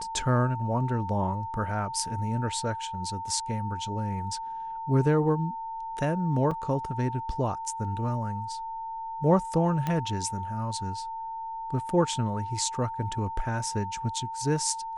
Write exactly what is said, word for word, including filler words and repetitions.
to turn and wander long, perhaps, in the intersections of the Scambridge lanes, where there were then more cultivated plots than dwellings, more thorn hedges than houses. But fortunately he struck into a passage which exists